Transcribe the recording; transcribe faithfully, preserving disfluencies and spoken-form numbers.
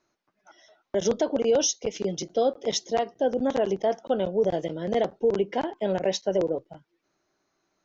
Resulta curiós que fins i tot es tracta d'una realitat coneguda de manera pública en la resta d'Europa.